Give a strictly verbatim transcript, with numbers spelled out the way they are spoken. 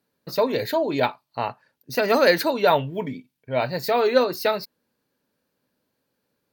小野兽一样啊，像小野兽一样无理，是吧？像小野兽像